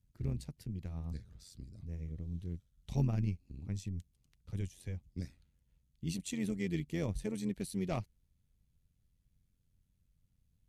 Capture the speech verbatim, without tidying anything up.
그런 차트입니다. 네, 그렇습니다. 네, 여러분들 더 많이 음. 관심 가져주세요. 네. 이십칠 위 소개해드릴게요. 새로 진입했습니다.